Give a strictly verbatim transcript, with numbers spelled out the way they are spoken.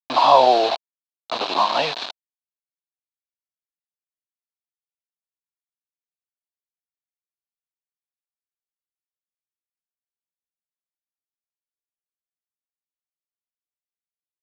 I'm whole and alive.